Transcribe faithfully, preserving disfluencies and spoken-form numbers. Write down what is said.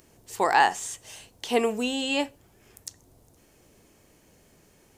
for us? Can we